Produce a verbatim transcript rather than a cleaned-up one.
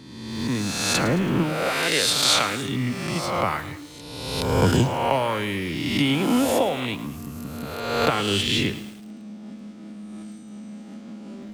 Sejlsbakke. Okay. Og indformningen, der er noget specielt.